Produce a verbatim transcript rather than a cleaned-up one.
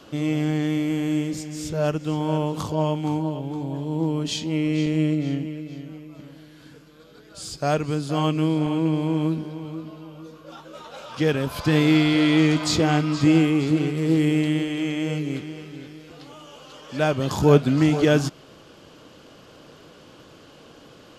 سرد و خاموشی سر به زانون گرفته ای چندی لب خود میگز